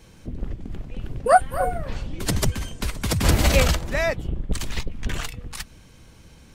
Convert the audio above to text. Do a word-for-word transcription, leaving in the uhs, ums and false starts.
Dead.